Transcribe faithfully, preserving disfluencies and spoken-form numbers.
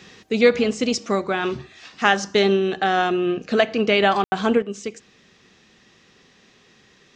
The European Cities Programme has been um, collecting data on one hundred six